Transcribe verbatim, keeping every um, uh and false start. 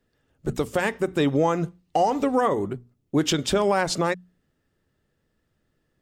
But the fact that they won on the road, which until last night